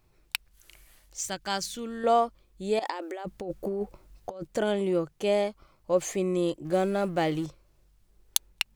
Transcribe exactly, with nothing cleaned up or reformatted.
Sakasu lo ye a bla poku ko trɔ̃liwo ke xɔ fini Ghana bali.